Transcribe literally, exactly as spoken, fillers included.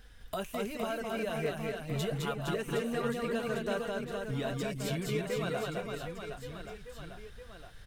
असेही भारतीय आहेत जे आपल्या सैन्यावर टीका करतात, याची चीड येते मला।